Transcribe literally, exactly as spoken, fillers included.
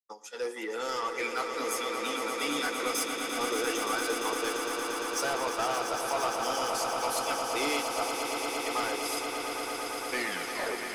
chá de avião, aquele Natanzinho bem naquelas bandas regionais do Nordeste. Sai a rodada, fala mansa, calcinha preta, o que mais?